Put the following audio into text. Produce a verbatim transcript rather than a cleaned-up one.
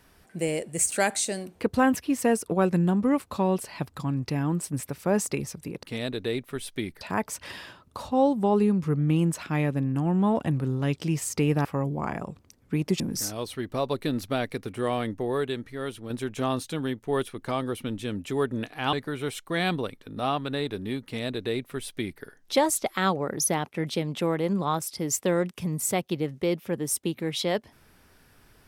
The distraction. Kaplansky says while the number of calls have gone down since the first days of the candidate for speaker attacks, call volume remains higher than normal and will likely stay that for a while. Read the news. House Republicans back at the drawing board. N P R's Windsor Johnston reports with Congressman Jim Jordan. Lawmakers are scrambling to nominate a new candidate for Speaker. Just hours after Jim Jordan lost his third consecutive bid for the speakership,